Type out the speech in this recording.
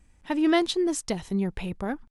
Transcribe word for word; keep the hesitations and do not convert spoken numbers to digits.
Have you mentioned this death in your paper?